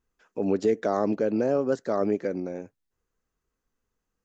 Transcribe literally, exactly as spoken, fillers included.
और मुझे काम करना है और बस काम ही करना है।